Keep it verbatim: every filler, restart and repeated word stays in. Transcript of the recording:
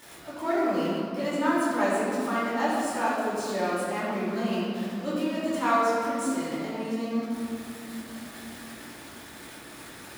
Accordingly, it is not surprising to find F. Scott Fitzgerald's Amory Lane looking at the towers of Princeton and using